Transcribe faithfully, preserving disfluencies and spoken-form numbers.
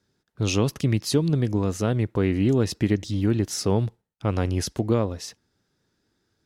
с жесткими темными глазами появилась перед ее лицом, она не испугалась.